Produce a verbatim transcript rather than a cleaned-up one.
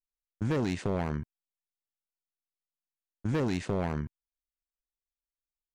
Villiform. Villiform.